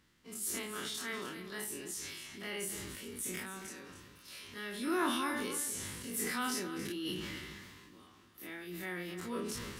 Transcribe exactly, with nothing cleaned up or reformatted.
and spend much time on in lessons, that is pizzicato. Now, if you were a harpist, pizzicato would be very, very important.